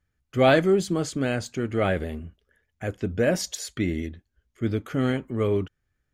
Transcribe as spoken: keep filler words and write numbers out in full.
Drivers must master driving at the best speed for the current road.